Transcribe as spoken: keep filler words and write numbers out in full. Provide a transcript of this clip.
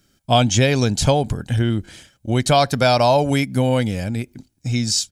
on Jalen Tolbert, who we talked about all week going in. He, he's